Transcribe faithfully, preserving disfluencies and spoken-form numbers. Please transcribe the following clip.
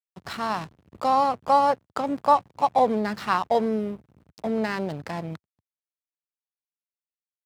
ค่ะ ก็ ก็ ก็ ก็ ก็อมนะคะ อม อมนานเหมือนกัน